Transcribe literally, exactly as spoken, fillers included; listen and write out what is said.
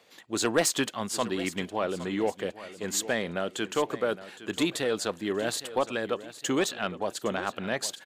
was arrested on Sunday evening while in Mallorca in Spain. Now, to talk about the details of the arrest, what led up to it and what's going to happen next,